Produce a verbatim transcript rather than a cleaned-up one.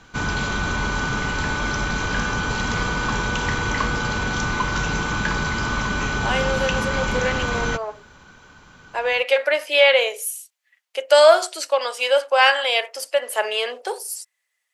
Ay, no sé, no se me ocurre ninguno. A ver, ¿qué prefieres? ¿Que todos tus conocidos puedan leer tus pensamientos?